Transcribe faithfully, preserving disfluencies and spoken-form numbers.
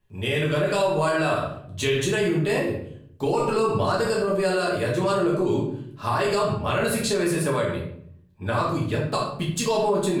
నేను గనక వాళ్ళ జడ్జినై ఉంటే కోర్టులో మాదక ద్రవ్యాల యజమానులకు హాయిగా మరణశిక్ష వేసేసేవాడిని. నాకు ఎంత పిచ్చి కోపం వచ్చింది.